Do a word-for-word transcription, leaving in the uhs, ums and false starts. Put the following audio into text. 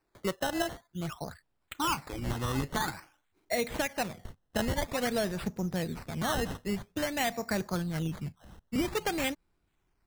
de tablas, mejor. Ah, con una doble cara. Exactamente. También hay que verlo desde ese punto de vista, ¿no? Es, es plena época del colonialismo. Y esto también